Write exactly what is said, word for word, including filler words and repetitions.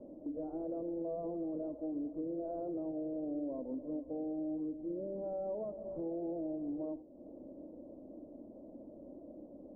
جعل الله لكم قياما وارزقهم فيها واكسوهم